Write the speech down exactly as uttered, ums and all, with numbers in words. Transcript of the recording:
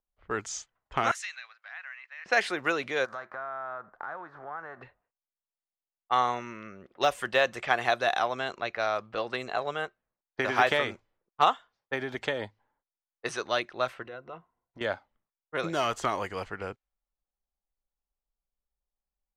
for its time. I'm not saying that was bad or anything. It's actually really good. Like, uh, I always wanted um Left four Dead to kind of have that element, like a building element. State of Decay. From... Huh? State of Decay. Is it like Left four Dead though? Yeah. Really? No, it's not like Left four Dead.